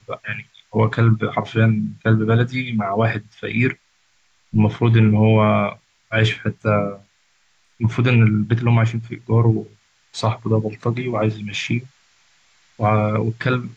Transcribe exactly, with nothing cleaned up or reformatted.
يعني هو كلب حرفيا، كلب بلدي مع واحد فقير. المفروض إن هو عايش في حتة، المفروض إن البيت اللي هم عايشين فيه إيجار، وصاحبه ده بلطجي وعايز يمشيه. وع- والكلب